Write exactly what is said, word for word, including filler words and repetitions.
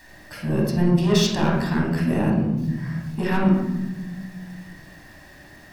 wird, wenn wir stark krank werden. Wir haben